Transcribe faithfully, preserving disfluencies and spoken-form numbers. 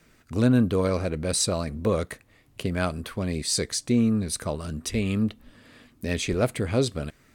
Glennon Doyle had a best-selling book, came out in twenty sixteen. It's called Untamed, and she left her husband.